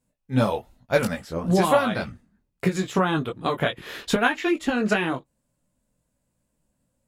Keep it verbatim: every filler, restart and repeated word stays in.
No, I don't think so. It's Why? just random. Because it's random. Okay. So it actually turns out